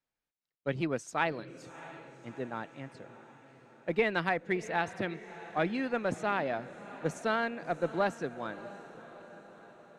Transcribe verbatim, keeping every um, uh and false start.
But he was silent and did not answer. Again, the high priest asked him, "Are you the Messiah, the Son of the Blessed One?"